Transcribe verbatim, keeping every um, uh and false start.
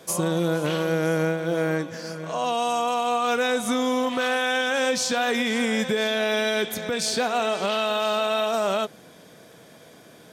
حسین آرزوم شهیدت بشم.